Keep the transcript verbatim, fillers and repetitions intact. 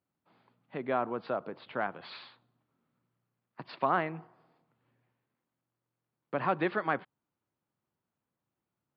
Hey, God, what's up? It's Travis. That's fine. But how different my